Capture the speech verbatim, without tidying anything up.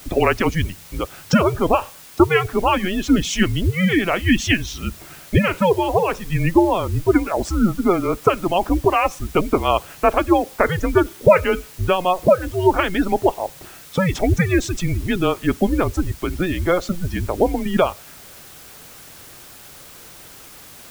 头来教训你，你知道这很可怕。这非常可怕的原因是因为选民越来越现实。你若做不好是你讲啊，你不能老是这个站着茅坑不拉屎等等啊，那他就改变成跟坏人，你知道吗？坏人做做看也没什么不好。所以从这件事情里面呢，也国民党自己本身也应该要深自检讨。我问你啦，